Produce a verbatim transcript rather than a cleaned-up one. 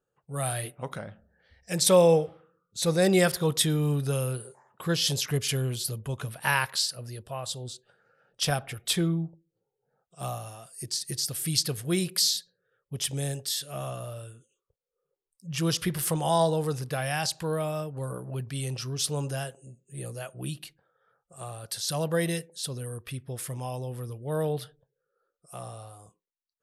Right. Okay. And so, so then you have to go to the Christian scriptures, the book of Acts of the Apostles, chapter two. Uh, it's it's the Feast of Weeks, which meant uh, Jewish people from all over the diaspora were would be in Jerusalem that you know that week uh, to celebrate it. So there were people from all over the world. Uh,